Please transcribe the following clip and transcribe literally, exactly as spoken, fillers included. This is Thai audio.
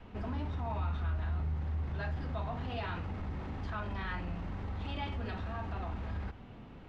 มันก็ไม่พอค่ะแล้วแล้วคือปอก็พยายามทำงานให้ได้คุณภาพตลอดนะ